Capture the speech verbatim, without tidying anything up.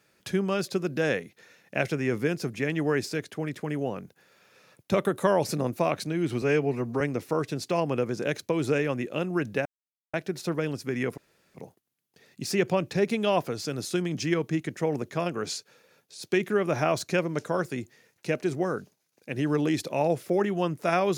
Two months to the day after the events of January sixth, twenty twenty-one, Tucker Carlson on Fox News was able to bring the first installment of his expose on the unredacted surveillance video. You see, upon taking office and assuming G O P control of the Congress, Speaker of the House Kevin McCarthy kept his word, and he released all forty-one thousand